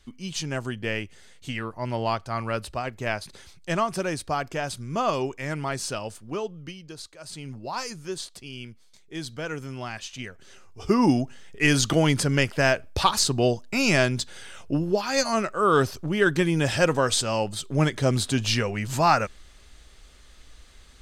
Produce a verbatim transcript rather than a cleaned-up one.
each and every day here on the Locked On Reds podcast. And on today's podcast, Mo and myself will be discussing why this team is better than last year, who is going to make that possible, and why on earth we are getting ahead of ourselves when it comes to Joey Votto.